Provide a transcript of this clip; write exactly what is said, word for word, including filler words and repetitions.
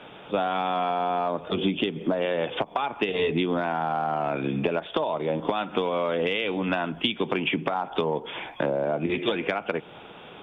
così che eh, fa parte di una, della storia, in quanto è un antico principato eh, addirittura di carattere